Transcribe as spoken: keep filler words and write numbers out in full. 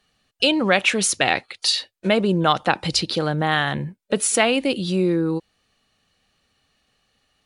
In retrospect, maybe not that particular man, but say that you